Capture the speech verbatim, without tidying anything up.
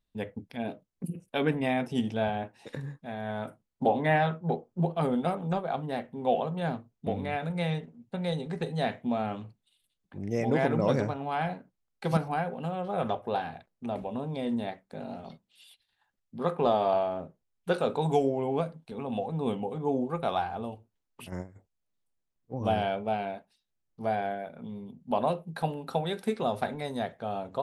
Nhạc à, ở bên Nga thì là à, bọn Nga bộ, bộ ừ, nó nói về âm nhạc ngộ lắm nha. Bọn Ừ. Nga nó nghe nó nghe những cái thể nhạc mà Nghe bọn nuốt Nga không đúng là nổi cái hả? văn hóa cái văn hóa của nó rất là độc lạ, là bọn nó nghe nhạc ờ, rất là rất là có gu luôn á, kiểu là mỗi người mỗi gu rất là lạ luôn. À, đúng rồi. và và và ừm, bọn nó không không nhất thiết là phải nghe nhạc ờ, có